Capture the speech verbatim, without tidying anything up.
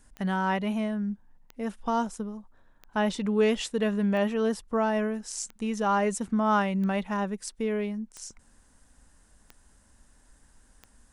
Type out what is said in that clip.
And I to him, if possible, I should wish that of the measureless Briareus these eyes of mine might have experience.